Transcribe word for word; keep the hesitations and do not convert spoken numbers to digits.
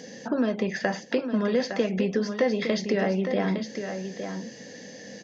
Emakumetik zazpik molestiak dituzte digestioa egitean.